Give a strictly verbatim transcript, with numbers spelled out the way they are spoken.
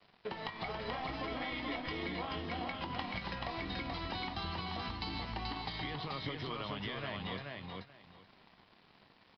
Pienso a las ocho de la mañana en